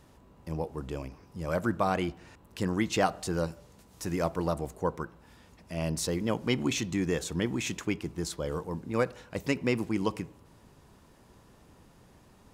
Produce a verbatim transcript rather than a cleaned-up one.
in what we're doing. You know, everybody can reach out to the, to the upper level of corporate and say, you know, maybe we should do this, or maybe we should tweak it this way, or, or you know what, I think maybe if we look at